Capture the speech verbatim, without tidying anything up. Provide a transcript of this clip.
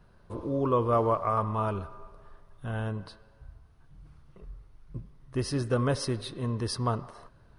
all of our a'mal. And this is the message in this month.